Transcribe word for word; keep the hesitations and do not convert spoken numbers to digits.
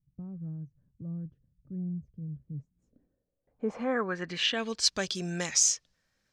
Bahra's large green-skinned fists. His hair was a disheveled, spiky mess.